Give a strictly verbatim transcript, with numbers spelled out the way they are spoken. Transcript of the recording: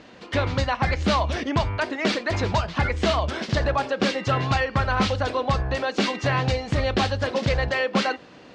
큰미나 하겠어 이목 같은 인생 대체 뭘 하겠어 잘돼봤자 편의점 알바나 하고 살고 못되면 시공장 인생에 빠져 살고 걔네들보단